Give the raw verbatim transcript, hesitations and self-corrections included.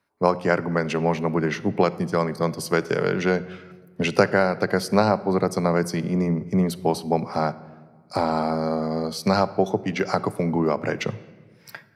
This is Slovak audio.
veľký argument, že možno budeš uplatniteľný v tomto svete. Vieš, že, že taká, taká snaha pozerať sa na veci iným, iným spôsobom a, a snaha pochopiť, že ako fungujú a prečo.